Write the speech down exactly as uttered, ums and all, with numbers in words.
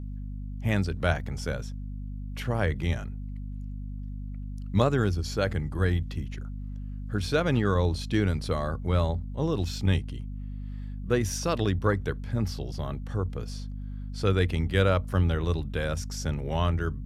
hands it back and says, "Try again." Mother is a second grade teacher. Her seven-year-old students are, well, a little sneaky. They subtly break their pencils on purpose so they can get up from their little desks and wander